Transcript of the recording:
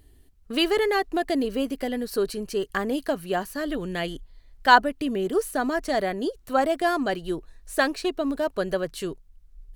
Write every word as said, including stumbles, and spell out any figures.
వివరణాత్మక నివేదికలను సూచించే అనేక వ్యాసాలు ఉన్నాయి, కాబట్టి మీరు సమాచారాన్ని త్వరగా మరియు సంక్షేపముగా పొందవచ్చు.